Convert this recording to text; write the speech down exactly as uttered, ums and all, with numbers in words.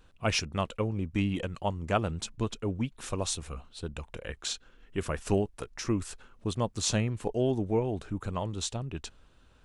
"I should not only be an ungallant, but a weak philosopher," said Doctor X, "if I thought that truth was not the same for all the world who can understand it."